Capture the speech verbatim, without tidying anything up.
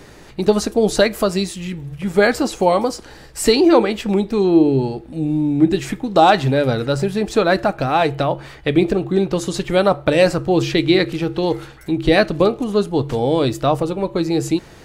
Então você consegue fazer isso de diversas formas, sem realmente muito, muita dificuldade, né, velho? Dá sempre você olhar e tacar e tal, é bem tranquilo. Então se você tiver na pressa, pô, cheguei aqui, já tô inquieto, banca os dois botões e tal, faz alguma coisinha assim.